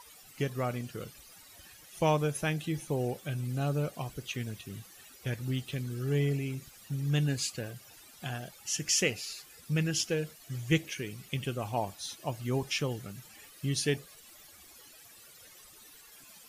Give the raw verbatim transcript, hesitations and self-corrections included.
get right into it. Father, thank you for another opportunity that we can really minister uh, success, minister victory into the hearts of your children. You said,